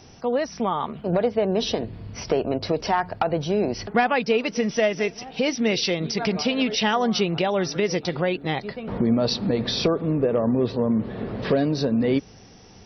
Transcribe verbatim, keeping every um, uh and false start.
Islam. What is their mission statement? To attack other Jews? Rabbi Davidson says it's his mission to continue challenging Geller's visit to Great Neck. We must make certain that our Muslim friends and neighbors